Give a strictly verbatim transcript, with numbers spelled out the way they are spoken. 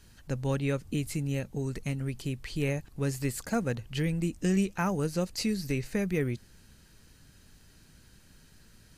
The body of eighteen-year-old Enrique Pierre was discovered during the early hours of Tuesday, February